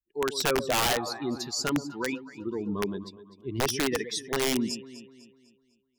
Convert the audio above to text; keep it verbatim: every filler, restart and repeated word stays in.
or so dives into some great little moment in history that explains